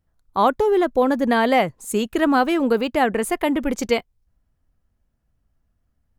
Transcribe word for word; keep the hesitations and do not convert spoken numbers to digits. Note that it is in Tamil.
ஆட்டோவில போனதுனால சீக்கிரமாவே உங்க வீட்டு அட்ரஸ கண்டுபிடிச்சிட்டேன்.